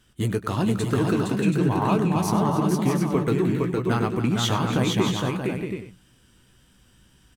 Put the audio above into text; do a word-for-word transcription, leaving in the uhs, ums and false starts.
எங்க காலேஜ் திறக்கிறதுக்கு ஆறு மாசம் ஆகும்னு கேள்விப்பட்டதும் நான் அப்படியே ஷாக் ஆயிட்டேன்.